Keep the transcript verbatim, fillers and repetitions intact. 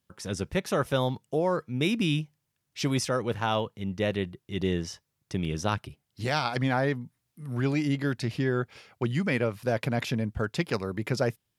works as a Pixar film, or maybe should we start with how indebted it is to Miyazaki? Yeah, I mean, I'm really eager to hear what you made of that connection in particular, because I